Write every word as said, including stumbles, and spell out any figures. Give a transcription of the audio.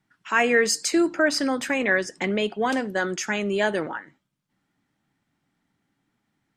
Hires two personal trainers and make one of them train the other one.